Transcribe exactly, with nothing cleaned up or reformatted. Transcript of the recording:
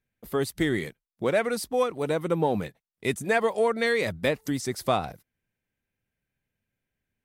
First period. Whatever the sport, whatever the moment. It's never ordinary at Bet three sixty-five.